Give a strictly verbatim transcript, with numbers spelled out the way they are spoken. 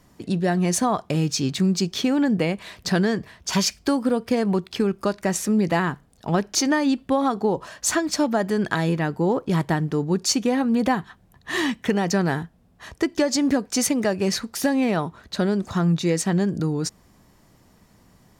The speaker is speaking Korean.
입양해서 애지중지 키우는데 저는 자식도 그렇게 못 키울 것 같습니다. 어찌나 이뻐하고 상처받은 아이라고 야단도 못 치게 합니다. 그나저나 뜯겨진 벽지 생각에 속상해요. 저는 광주에 사는 노